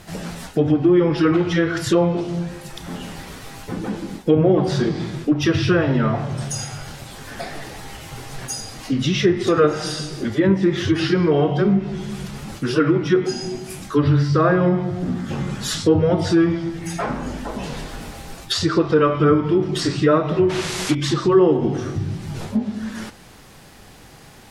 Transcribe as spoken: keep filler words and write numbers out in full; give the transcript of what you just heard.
powodują, że ludzie chcą pomocy, ucieszenia. I dzisiaj coraz więcej słyszymy o tym, że ludzie korzystają z pomocy psychoterapeutów, psychiatrów i psychologów.